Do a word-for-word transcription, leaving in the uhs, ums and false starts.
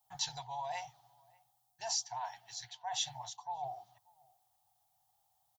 to the boy. This time his expression was cold.